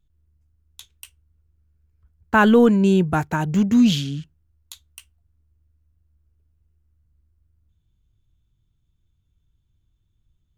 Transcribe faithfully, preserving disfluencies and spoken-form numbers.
Ta ló ni bàtà dúdú yìí?